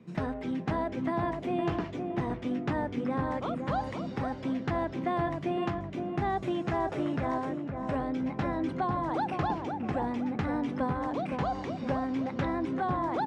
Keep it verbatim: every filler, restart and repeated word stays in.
Puppy, puppy, puppy, puppy, puppy dog. Puppy, puppy, puppy, puppy, puppy dog. Run and bark, run and bark, run and bark.